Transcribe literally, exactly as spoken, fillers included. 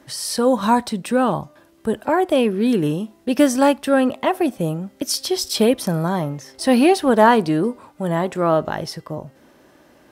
So hard to draw. But are they really? Because like drawing everything, it's just shapes and lines. So here's what I do when I draw a bicycle.